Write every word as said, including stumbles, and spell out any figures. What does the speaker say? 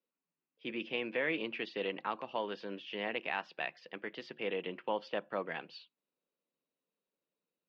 He became very interested in alcoholism's genetic aspects and participated in twelve-step programs.